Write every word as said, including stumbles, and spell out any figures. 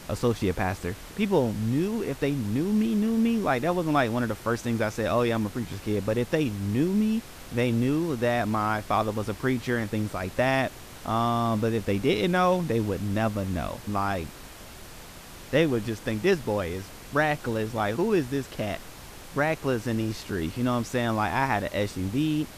associate pastor. People knew, if they knew me, knew me. Like, that wasn't like one of the first things I said, oh yeah, I'm a preacher's kid. But if they knew me, they knew that my father was a preacher and things like that. Um, but if they didn't know, they would never know. Like, they would just think this boy is reckless. Like, who is this cat? Reckless in these streets, you know what I'm saying? Like, I had an S U V,